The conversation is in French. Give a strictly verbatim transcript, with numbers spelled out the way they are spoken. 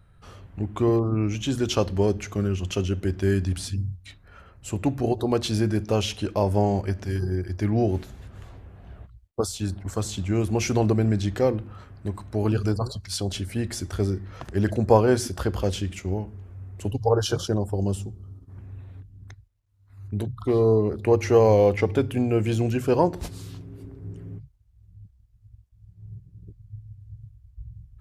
Donc, euh, j'utilise les chatbots, tu connais, genre ChatGPT, DeepSeek. Surtout pour automatiser des tâches qui avant étaient, étaient lourdes, fasti- ou fastidieuses. Moi, je suis dans le domaine médical, donc pour lire des articles scientifiques, c'est très... et les comparer, c'est très pratique, tu vois. Surtout pour aller chercher l'information. Donc, euh, toi, tu as, tu as peut-être une vision différente?